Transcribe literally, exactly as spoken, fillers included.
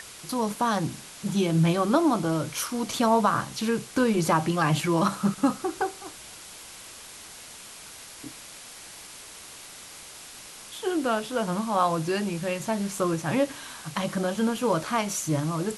做饭也没有那么的出挑吧，就是对于嘉宾来说。是的，是的，很好啊，我觉得你可以下去搜一下，因为，哎，可能真的是我太闲了，我就